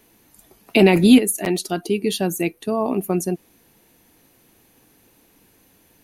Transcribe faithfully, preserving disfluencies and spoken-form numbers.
Energie ist ein strategischer Sektor und von zentraler